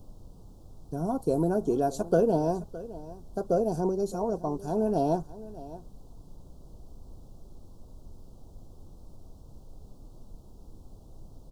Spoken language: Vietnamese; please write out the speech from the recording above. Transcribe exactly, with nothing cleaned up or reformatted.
Đó thì em mới nói chị là sắp tới nè, sắp tới là hai mươi tháng sáu là còn tháng nữa nè.